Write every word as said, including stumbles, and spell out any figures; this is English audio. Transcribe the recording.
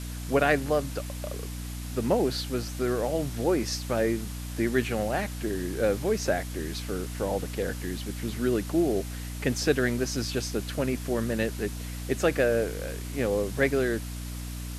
what I loved the most was they're all voiced by the original actor, uh, voice actors for, for all the characters, which was really cool, considering this is just a twenty-four minute, it, it's like a, you know, a regular